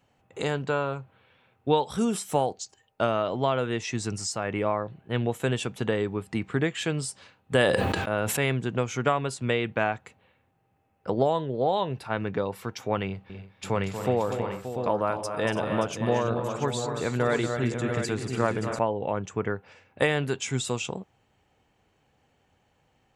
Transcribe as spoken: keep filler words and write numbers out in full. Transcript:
And, uh, well, whose fault uh, a lot of issues in society are. And we'll finish up today with the predictions that uh, famed Nostradamus made back a long, long time ago for twenty twenty-four, all that, and much more. Of course, if you haven't already, please do consider subscribing and follow on Twitter and True Social.